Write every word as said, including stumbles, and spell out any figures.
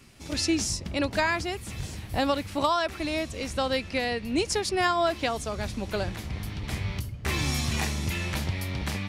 precies in elkaar zit. En wat ik vooral heb geleerd is dat ik uh, niet zo snel geld zal gaan smokkelen.